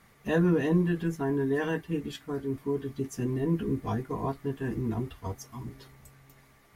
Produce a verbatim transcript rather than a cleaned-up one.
Er beendete seine Lehrertätigkeit und wurde Dezernent und Beigeordneter im Landratsamt.